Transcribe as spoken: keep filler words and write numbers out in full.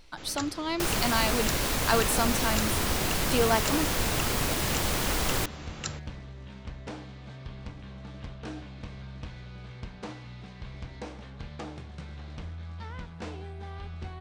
sometimes, and I would I would sometimes feel like, oh my